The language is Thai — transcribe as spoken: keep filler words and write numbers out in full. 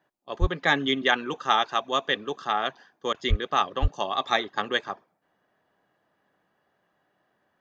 อ๋อ เพื่อเป็นการยืนยันลูกค้าครับว่า เป็นลูกค้าตัวจริงหรือเปล่า ต้องขออภัยอีกครั้งด้วยครับ